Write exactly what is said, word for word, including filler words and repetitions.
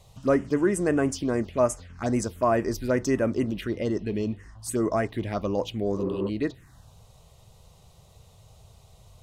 Like, the reason they're ninety-nine plus and these are five is because I did um, inventory edit them in so I could have a lot more than I needed.